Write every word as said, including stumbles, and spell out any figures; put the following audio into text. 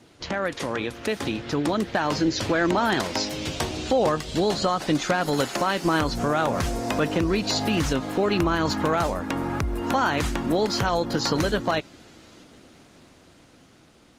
Territory of fifty to one thousand square miles. four. Wolves often travel at five miles per hour, but can reach speeds of forty miles per hour. five. Wolves howl to solidify